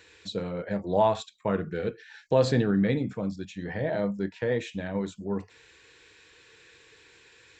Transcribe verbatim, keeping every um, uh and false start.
uh, have lost quite a bit. Plus, any remaining funds that you have, the cash now is worth